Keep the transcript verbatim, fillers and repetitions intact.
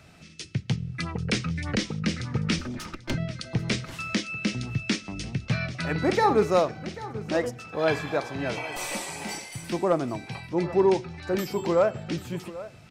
Impeccable ça. Next. Ouais, super, c'est génial. Chocolat maintenant. Donc Polo, t'as du chocolat, il te suffit.